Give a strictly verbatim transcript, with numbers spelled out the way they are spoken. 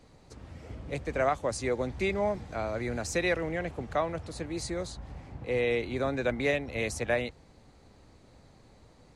Este trabajo ha sido continuo, ha habido una serie de reuniones con cada uno de estos servicios eh, y donde también eh, se le ha